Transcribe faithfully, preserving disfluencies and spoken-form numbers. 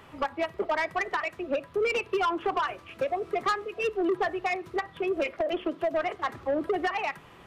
বাজেয়াপ্ত করার পরে তার একটি হেডফোনের একটি অংশ পায় এবং সেখান থেকেই পুলিশ আধিকারিকরা সেই হেডফোনের সূত্র ধরে তার পৌঁছে যায়